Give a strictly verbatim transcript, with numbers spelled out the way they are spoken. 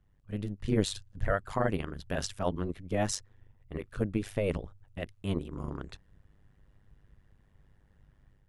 but it had pierced the pericardium as best Feldman could guess, and it could be fatal at any moment.